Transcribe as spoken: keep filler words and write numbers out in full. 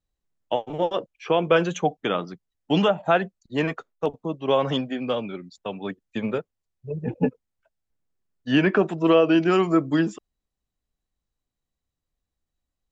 Ama şu an bence çok birazcık. Bunu da her yeni kapı durağına indiğimde anlıyorum İstanbul'a gittiğimde. Yeni kapı durağına iniyorum ve bu